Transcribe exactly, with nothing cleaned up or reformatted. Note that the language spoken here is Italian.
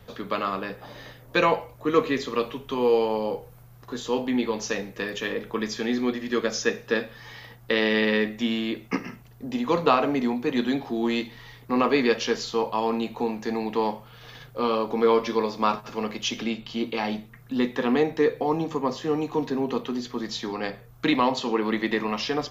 più banale, però quello che soprattutto questo hobby mi consente, cioè il collezionismo di videocassette, è di, di ricordarmi di un periodo in cui non avevi accesso a ogni contenuto uh, come oggi con lo smartphone che ci clicchi e hai letteralmente ogni informazione, ogni contenuto a tua disposizione. Prima, non so, volevo rivedere una scena